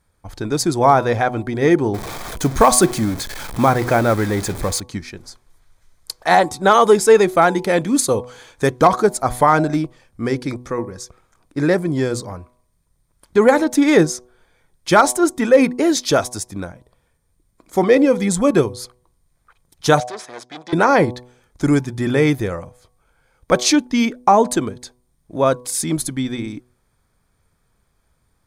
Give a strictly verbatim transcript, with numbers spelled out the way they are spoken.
Often this is why they haven't been able to prosecute Marikana-related prosecutions. And now they say they finally can do so. Their dockets are finally making progress. eleven years on. The reality is, justice delayed is justice denied. For many of these widows, justice has been denied through the delay thereof. But should the ultimate, what seems to be the